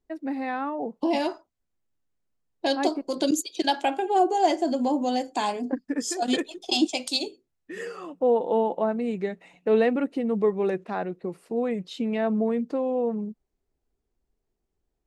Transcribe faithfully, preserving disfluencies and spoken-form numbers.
mesmo, é real. Morreu. Eu Ai, tô, que... eu tô me sentindo a própria borboleta do borboletário. Só de quente aqui. Ô, ô, ô, amiga, eu lembro que no borboletário que eu fui, tinha muito.